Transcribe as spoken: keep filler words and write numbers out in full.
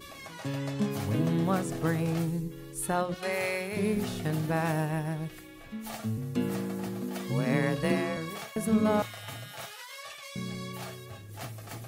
We must bring salvation back where there is love.